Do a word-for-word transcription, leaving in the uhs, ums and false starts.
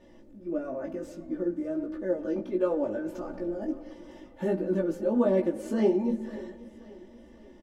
Well, I guess you heard me on the prayer link. You know what I was talking like. And there was no way I could sing.